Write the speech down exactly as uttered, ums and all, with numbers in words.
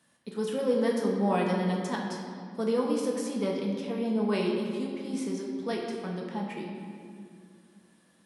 It was really little more than an attempt, for they only succeeded in carrying away a few pieces of plate from the pantry.